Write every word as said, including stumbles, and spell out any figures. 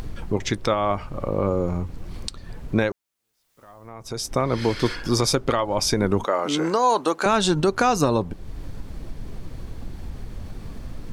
určitá ne správná cesta, nebo to zase právo asi nedokáže? No, dokáže, dokázalo by.